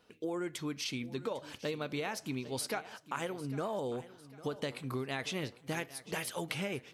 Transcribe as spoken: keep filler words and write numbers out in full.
in order to achieve the goal. Now you might be asking me, well, Scott, I don't know what that congruent action is. That's that's okay.